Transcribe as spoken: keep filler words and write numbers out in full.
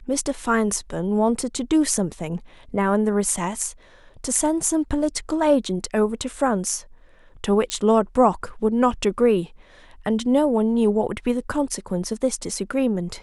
Mister Finespun wanted to do something, now in the recess, to send some political agent over to France, to which Lord Brock would not agree, and no one knew what would be the consequence of this disagreement.